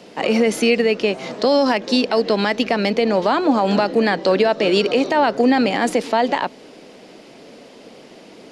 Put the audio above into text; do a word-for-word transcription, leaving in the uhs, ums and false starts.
Es decir, de que todos aquí automáticamente no vamos a un vacunatorio a pedir, esta vacuna me hace falta.